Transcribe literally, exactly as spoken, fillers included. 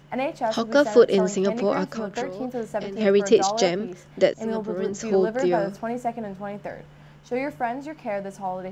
Hawker food in Singapore are cultural and heritage gem that Singaporeans hold dear. Show your friends your care this holiday.